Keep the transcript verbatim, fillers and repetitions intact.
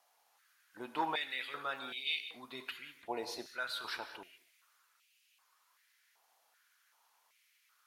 Le domaine est remanié ou détruit pour laisser place au château.